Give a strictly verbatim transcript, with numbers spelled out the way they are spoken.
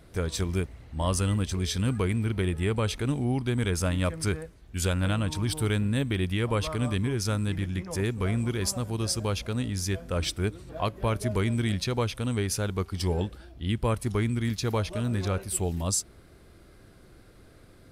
açıldı. Mağazanın açılışını Bayındır Belediye Başkanı Uğur Demirezen yaptı. Düzenlenen açılış törenine Belediye Başkanı Demirezen'le birlikte Bayındır Esnaf Odası Başkanı İzzet Taşlı, AK Parti Bayındır İlçe Başkanı Veysel Bakıcıoğlu, İyi Parti Bayındır İlçe Başkanı Necati Solmaz,